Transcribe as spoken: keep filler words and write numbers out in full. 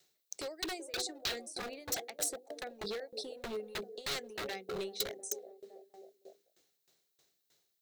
The organization wanted Sweden to exit from the European Union and the United Nations.